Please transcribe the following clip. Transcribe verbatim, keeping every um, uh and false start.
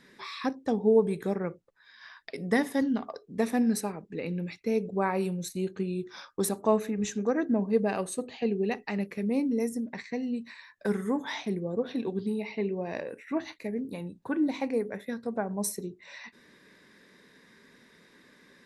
حتى وهو بيجرب. ده فن ده فن صعب لأنه محتاج وعي موسيقي وثقافي، مش مجرد موهبة أو صوت حلو. لأ، أنا كمان لازم أخلي الروح حلوة، روح الأغنية حلوة، الروح كمان، يعني كل حاجة يبقى فيها طابع مصري.